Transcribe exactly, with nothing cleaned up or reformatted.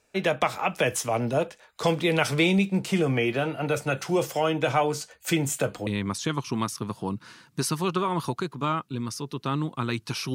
weiter bachabwärts wandert, kommt ihr nach wenigen Kilometern an das Naturfreundehaus Finsterbrunn. מס שבח שהוא מס רווח הון. בסופו של דבר המחוקק בא למסות אותנו על ההתעשרות.